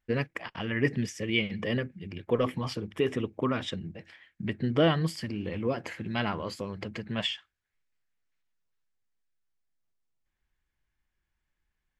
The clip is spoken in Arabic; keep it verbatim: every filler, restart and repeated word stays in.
هناك على الريتم السريع. انت هنا الكرة في مصر بتقتل الكرة عشان ب- بتضيع نص ال- الوقت في الملعب اصلا وانت بتتمشى.